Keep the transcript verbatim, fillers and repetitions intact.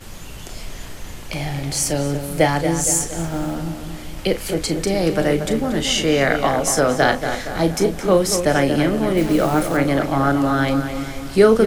And so that is um, it for today, but I do want to share also that I did post that I am going to be offering an online yoga